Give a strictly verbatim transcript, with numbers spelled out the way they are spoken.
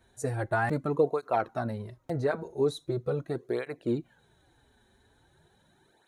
से हटाएं, पीपल को कोई काटता नहीं है। जब उस पीपल के पेड़ की